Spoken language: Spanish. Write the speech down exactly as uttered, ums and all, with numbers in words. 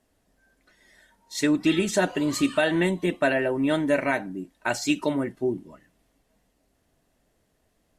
Se utiliza principalmente para la unión de rugby, así como el fútbol.